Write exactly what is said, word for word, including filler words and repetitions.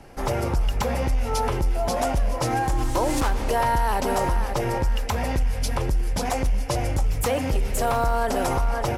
Oh my God, oh. Take it all, oh.